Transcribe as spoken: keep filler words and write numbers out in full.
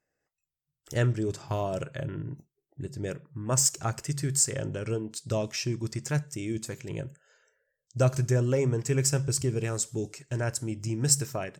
Embryot har en lite mer maskaktigt utseende runt dag tjugo till trettio i utvecklingen. doktor Dale Layman till exempel skriver i hans bok Anatomy Demystified